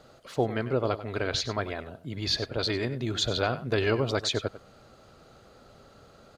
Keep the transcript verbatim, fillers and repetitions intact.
Fou membre de la Congregació Mariana i vicepresident diocesà de Joves d'Acció Catòlica.